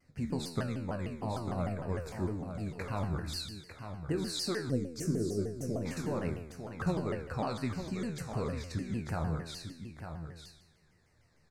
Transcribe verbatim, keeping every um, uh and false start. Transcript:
people spending money online or through e-commerce. It was certainly true in twenty twenty. COVID caused a huge push to e-commerce.